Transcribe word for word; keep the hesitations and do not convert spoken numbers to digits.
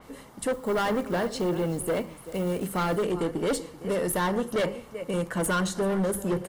çok kolaylıkla çevrenize e, ifade edebilir ve özellikle e, kazançlarınız, yatırımlarınız